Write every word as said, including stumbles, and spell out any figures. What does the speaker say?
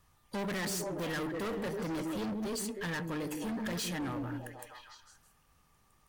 Obras del autor pertenecientes a la colección CaixaNova.